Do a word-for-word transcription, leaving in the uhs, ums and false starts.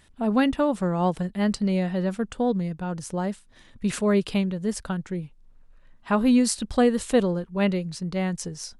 I went over all that Antonia had ever told me about his life before he came to this country, how he used to play the fiddle at weddings and dances,